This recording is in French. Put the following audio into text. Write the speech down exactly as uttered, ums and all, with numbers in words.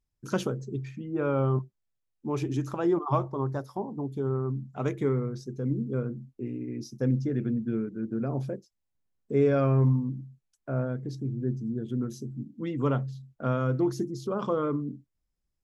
très chouette. Et puis, euh, bon, j'ai travaillé au Maroc pendant quatre ans, donc euh, avec euh, cet ami, euh, et cette amitié, elle est venue de, de, de là, en fait. Et euh, euh, qu'est-ce que je voulais dire? Je ne le sais plus. Oui, voilà. Euh, donc, cette histoire, euh,